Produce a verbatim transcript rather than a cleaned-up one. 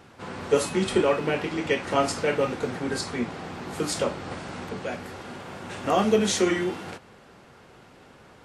Your speech will automatically get transcribed on the computer screen. Full stop. Go back. Now I'm going to show you